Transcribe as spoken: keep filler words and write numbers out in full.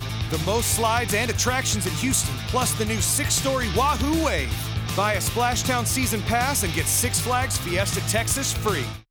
The most slides and attractions in Houston, plus the new six-story Wahoo Wave. Buy a Splashtown Season Pass and get Six Flags Fiesta Texas free.